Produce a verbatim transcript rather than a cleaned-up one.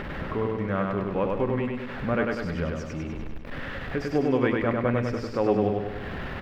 Koordinátor platformy Marek Smižanský. Heslom novej kampane sa stalo